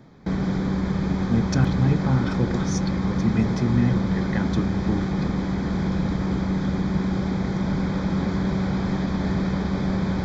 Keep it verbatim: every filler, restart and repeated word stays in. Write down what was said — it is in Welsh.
Mae darnau bach o blastig wedi mynd i mewn i'r gadwyn fwyd.